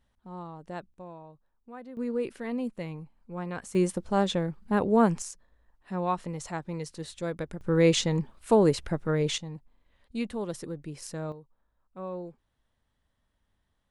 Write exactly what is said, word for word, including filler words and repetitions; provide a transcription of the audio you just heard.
Ah, that ball. Why did we wait for anything? Why not seize the pleasure at once? How often is happiness destroyed by preparation, foolish preparation? You told us it would be so. Oh,